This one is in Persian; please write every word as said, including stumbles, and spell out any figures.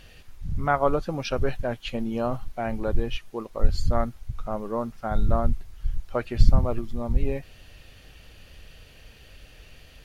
مقالات مشابه در کنیا، بنگلادش، بلغارستان، کامرون، فنلاند، پاکستان و روزنامه